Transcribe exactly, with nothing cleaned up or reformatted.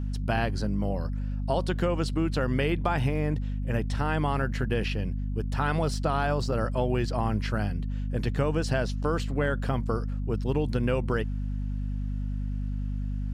bags, and more. Alta-Covas boots are made by hand in a time-honored tradition with timeless styles that are always on trend. And Tecovas has first wear comfort with little to no break.